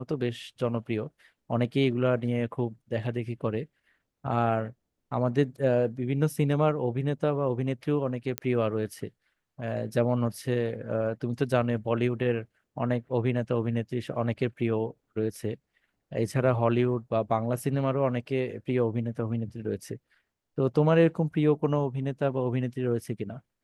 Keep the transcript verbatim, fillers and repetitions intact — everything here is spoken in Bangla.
তো বেশ জনপ্রিয়, অনেকেই এগুলা নিয়ে খুব দেখাদেখি করে। আর আমাদের আহ, বিভিন্ন সিনেমার অভিনেতা বা অভিনেত্রীও অনেকে প্রিয় রয়েছে। আহ, যেমন হচ্ছে আহ, তুমি তো জানো বলিউডের অনেক অভিনেতা অভিনেত্রী অনেকের প্রিয় রয়েছে। এছাড়া হলিউড বা বাংলা সিনেমারও অনেকে প্রিয় অভিনেতা অভিনেত্রী রয়েছে। তো তোমার এরকম প্রিয় কোনো অভিনেতা বা অভিনেত্রী রয়েছে কিনা?